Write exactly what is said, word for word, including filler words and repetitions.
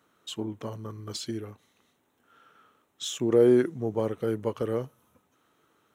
सुल्तानन नसीरा। सूरह मुबारक बकरा